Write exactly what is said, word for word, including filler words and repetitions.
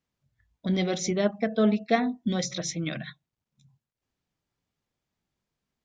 Universidad Católica Nuestra Señora.